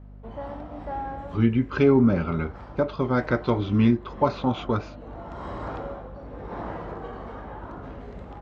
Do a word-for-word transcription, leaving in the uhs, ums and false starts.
Rue du Pré aux Merles, quatre-vingt-quatorze mille trois cent soixante.